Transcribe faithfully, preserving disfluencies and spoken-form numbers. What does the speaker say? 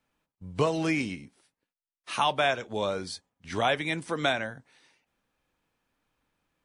believe how bad it was driving in from Menor